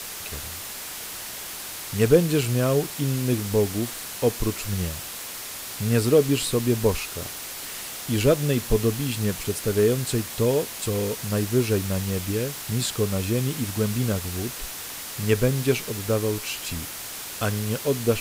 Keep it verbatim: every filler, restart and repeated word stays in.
Nie będziesz miał innych bogów oprócz mnie. Nie zrobisz sobie bożka i żadnej podobiznie przedstawiającej to, co najwyżej na niebie, nisko na ziemi i w głębinach wód, nie będziesz oddawał czci, ani nie oddasz